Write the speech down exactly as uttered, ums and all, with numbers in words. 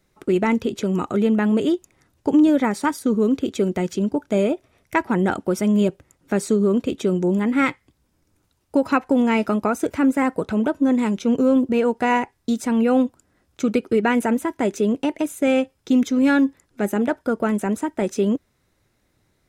Ủy ban Thị trường Mỏ Liên bang Mỹ, cũng như rà soát xu hướng thị trường tài chính quốc tế, các khoản nợ của doanh nghiệp và xu hướng thị trường vốn ngắn hạn. Cuộc họp cùng ngày còn có sự tham gia của Thống đốc Ngân hàng Trung ương bê o ca Lee Chang-yong, Chủ tịch Ủy ban Giám sát Tài chính ép ét xê Kim Chu-hyun và Giám đốc Cơ quan Giám sát Tài chính.